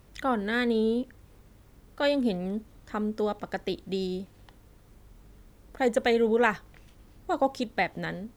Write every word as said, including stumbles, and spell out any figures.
ก่อนหน้านี้ก็ยังเห็นทำตัวปกติดีใครจะไปรู้ล่ะว่าก็คิดแบบนั้น